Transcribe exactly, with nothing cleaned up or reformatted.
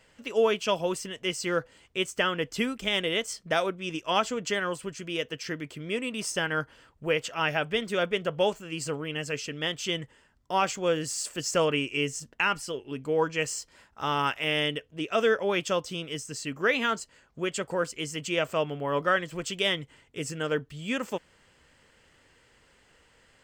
The O H L hosting it this year, it's down to two candidates. That would be the Oshawa Generals, which would be at the Tribute Community Center, which I have been to. I've been to both of these arenas, I should mention. Oshawa's facility is absolutely gorgeous. Uh, and the other O H L team is the Sioux Greyhounds, which, of course, is the G F L Memorial Gardens, which, again, is another beautiful